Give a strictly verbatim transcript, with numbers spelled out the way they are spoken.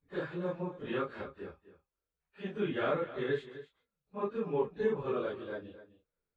ଏହା ମୋ ପ୍ରିୟ ଖାଦ୍ୟ, କିନ୍ତୁ ୟାର ଟେଷ୍ଟ ମତେ ମୋଟେ ଭଲ ଲାଗିଲାନି।